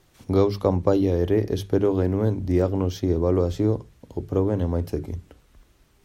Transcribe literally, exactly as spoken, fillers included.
Gauss kanpaia ere espero genuen diagnosi-ebaluazio proben emaitzekin.